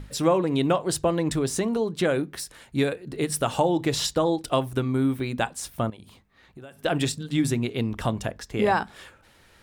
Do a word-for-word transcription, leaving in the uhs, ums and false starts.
It's rolling. You're not responding to a single jokes. You're, it's the whole gestalt of the movie that's funny. I'm just using it in context here. Yeah.